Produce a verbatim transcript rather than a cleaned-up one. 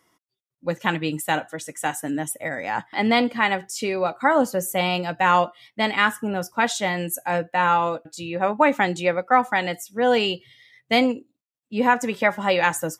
with kind of being set up for success in this area. And then kind of to what Carlos was saying about then asking those questions about, do you have a boyfriend? Do you have a girlfriend? It's really, then you have to be careful how you ask those